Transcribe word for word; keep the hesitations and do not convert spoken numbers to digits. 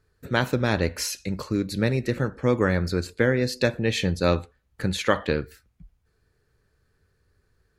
Mathematics includes many different programs with various definitions of "constructive".